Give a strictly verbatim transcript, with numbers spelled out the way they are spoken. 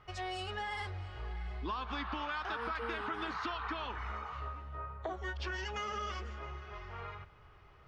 Lovely ball out the back there from the Soko.